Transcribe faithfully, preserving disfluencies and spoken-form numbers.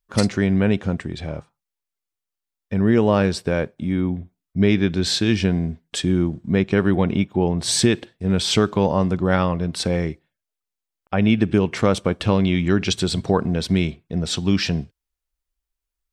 country and many countries have, and realize that you made a decision to make everyone equal and sit in a circle on the ground and say, I need to build trust by telling you you're just as important as me in the solution.